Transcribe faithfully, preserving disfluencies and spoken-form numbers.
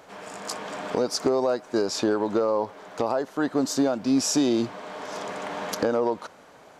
let's go like this here. We'll go to high frequency on D C, and it'll